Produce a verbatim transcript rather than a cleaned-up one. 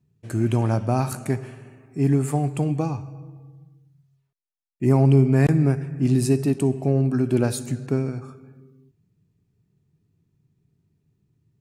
que dans la barque, et le vent tomba. Et en eux-mêmes, ils étaient au comble de la stupeur.